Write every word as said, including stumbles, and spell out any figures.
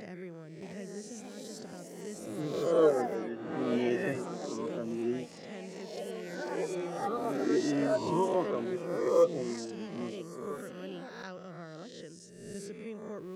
to everyone, because this is not just about this month, it's about like ten, fifteen years ago. Heading corporate money out of our elections. The Supreme Court